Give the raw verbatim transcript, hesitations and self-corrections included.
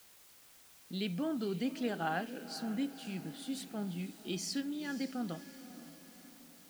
Les bandeaux d'éclairage sont des tubes suspendus et semi-indépendants.